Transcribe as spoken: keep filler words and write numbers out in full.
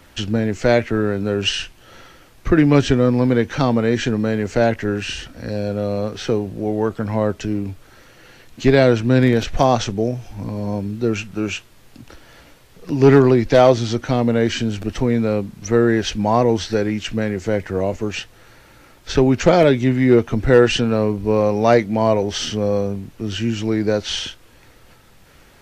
manufacturer, and there's pretty much an unlimited combination of manufacturers, and uh, so we're working hard to get out as many as possible. Um, there's there's literally thousands of combinations between the various models that each manufacturer offers. So we try to give you a comparison of uh, like models. Uh, because usually that's